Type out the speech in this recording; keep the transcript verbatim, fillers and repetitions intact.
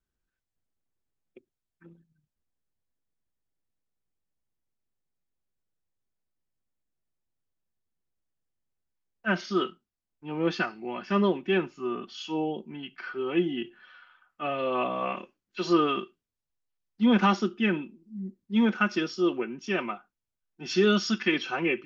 但是你有没有想过，像这种电子书，你可以，呃，就是因为它是电，因为它其实是文件嘛，你其实是可以传给